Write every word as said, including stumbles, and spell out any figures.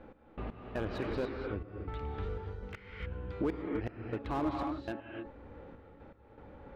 Had a success. We had Thomas.